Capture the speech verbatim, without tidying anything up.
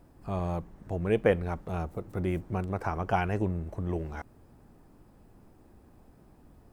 เอ่อผมไม่ได้เป็นครับเอ่อพอดีมันมาถามอาการให้คุณคุณลุงครับ